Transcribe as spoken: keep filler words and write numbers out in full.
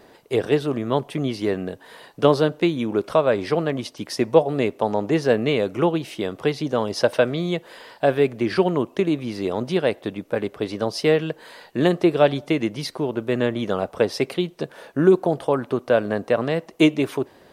est résolument tunisienne. Dans un pays où le travail journalistique s'est borné pendant des années à glorifier un président et sa famille avec des journaux télévisés en direct du palais présidentiel, l'intégralité des discours de Ben Ali dans la presse écrite, le contrôle total d'Internet et des photos